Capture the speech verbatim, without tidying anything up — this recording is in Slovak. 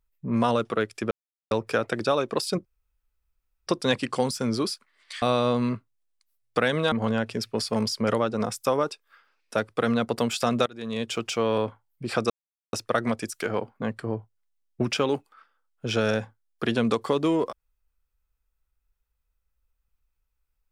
malé projekty, veľké a tak ďalej. Proste toto je nejaký konsenzus. Um, pre mňa ho nejakým spôsobom smerovať a nastavovať, tak pre mňa potom štandard je niečo, čo vychádza z pragmatického nejakého účelu, že prídem do kodu